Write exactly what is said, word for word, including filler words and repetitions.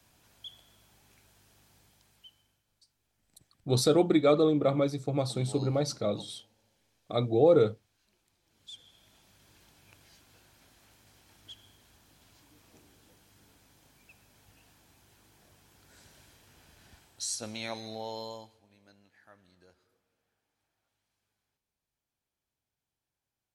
Você era obrigado a lembrar mais informações sobre mais casos. Agora, سمع الله لمن حمده